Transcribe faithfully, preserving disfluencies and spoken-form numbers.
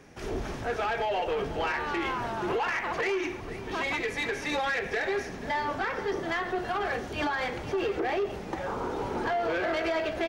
Let's eyeball those black teeth. Black teeth? Did you need to see the sea lion's dentist? No, black's just the natural color of sea lion's teeth, right? Oh, maybe I could take